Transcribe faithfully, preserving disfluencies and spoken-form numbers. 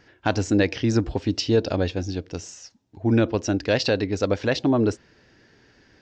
hat es in der Krise profitiert, aber ich weiß nicht, ob das hundert Prozent gerechtfertigt ist. Aber vielleicht nochmal um das